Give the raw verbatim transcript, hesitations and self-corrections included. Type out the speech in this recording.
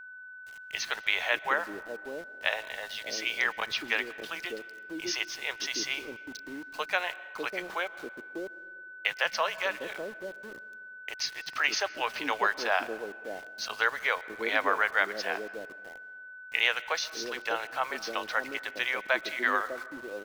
is going to be a headwear, and as you can see here, once you get it completed, you see it's the M C C, click on it, click equip, and that's all you got to do. It's, it's pretty simple if you know where it's at. So there we go, we have our Red Rabbit's hat. Any other questions, leave down in the comments and I'll try to get the video back to you, or